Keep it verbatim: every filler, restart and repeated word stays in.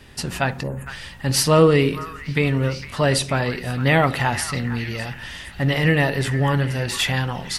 It's effective, and slowly being replaced by uh, narrowcasting media, and the internet is one of those channels.